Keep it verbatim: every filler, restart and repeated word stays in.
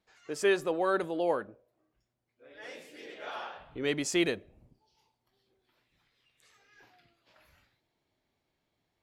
This is the word of the Lord. Thanks be to God. You may be seated.